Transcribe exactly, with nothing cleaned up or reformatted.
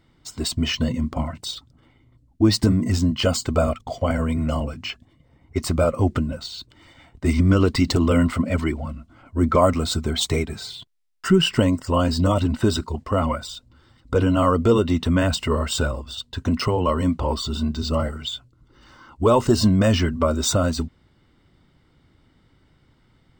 this Mishnah imparts. Wisdom isn't just about acquiring knowledge. It's about openness, the humility to learn from everyone, regardless of their status. True strength lies not in physical prowess, but in our ability to master ourselves, to control our impulses and desires. Wealth isn't measured by the size of